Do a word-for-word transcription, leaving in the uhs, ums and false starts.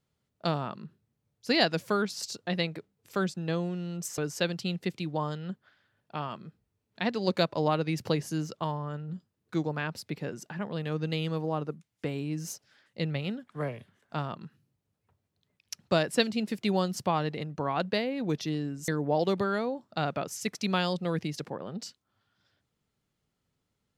Um, so yeah, the first, I think, first known was seventeen fifty-one. Um, I had to look up a lot of these places on Google Maps because I don't really know the name of a lot of the bays in Maine. Right. Um, but seventeen fifty-one spotted in Broad Bay, which is near Waldoboro, uh, about sixty miles northeast of Portland.